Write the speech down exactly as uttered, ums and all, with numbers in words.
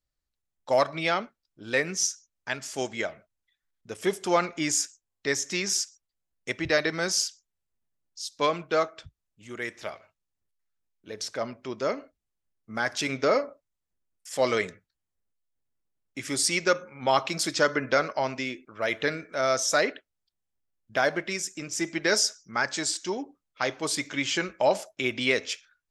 cornea, lens, and fovea. The fifth one is testes, epididymis, sperm duct, urethra. Let's come to the matching the following. If you see the markings which have been done on the right hand uh, side, diabetes insipidus matches to hyposecretion of A D H.